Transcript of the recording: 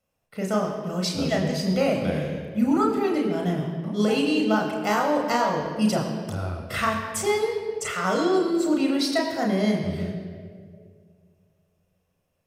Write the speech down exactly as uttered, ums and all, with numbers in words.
그래서 여신이라는 뜻인데 이런 네. 표현들이 많아요. Lady Luck, L L이죠. 아. 같은 자음 소리로 시작하는